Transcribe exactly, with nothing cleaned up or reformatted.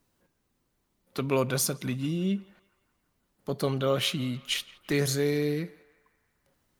to bylo deset lidí, potom další čtyři,